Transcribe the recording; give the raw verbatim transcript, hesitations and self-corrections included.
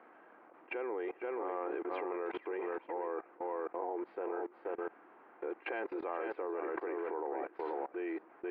Generally, generally, uh, if it's from a nursery or or a home center, center, uh, chances are it's already pretty fertilized. The, the